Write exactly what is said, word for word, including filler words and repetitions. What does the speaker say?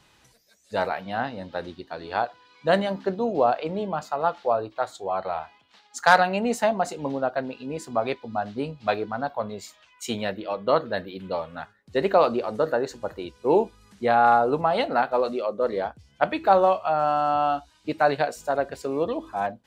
jaraknya yang tadi kita lihat. Dan yang kedua, ini masalah kualitas suara. Sekarang ini saya masih menggunakan mic ini sebagai pembanding bagaimana kondisinya di outdoor dan di indoor. Nah, jadi kalau di outdoor tadi seperti itu, ya lumayan lah kalau di outdoor ya. Tapi kalau uh, kita lihat secara keseluruhan,